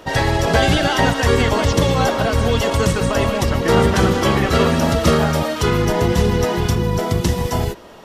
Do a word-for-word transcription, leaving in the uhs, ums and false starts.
Балерина Анастасия Волочкова разводится со своим мужем.